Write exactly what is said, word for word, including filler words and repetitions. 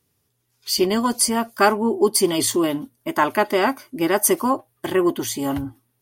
Zinegotziak kargu utzi nahi zuen, eta alkateak geratzeko erregutu zion.